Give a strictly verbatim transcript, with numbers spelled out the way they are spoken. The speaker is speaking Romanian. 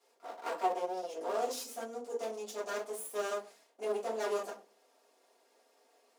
academiilor și să nu putem niciodată să ne uităm la viața